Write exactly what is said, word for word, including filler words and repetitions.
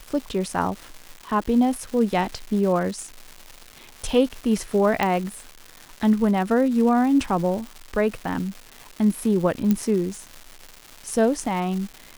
afflict yourself, happiness will yet be yours. Take these four eggs, and whenever you are in trouble, break them, and see what ensues." So saying,